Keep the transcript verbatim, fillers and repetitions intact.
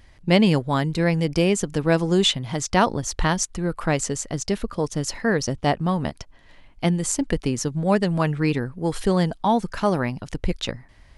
Many a one during the days of the Revolution has doubtless passed through a crisis as difficult as hers at that moment, and the sympathies of more than one reader will fill in all the coloring of the picture.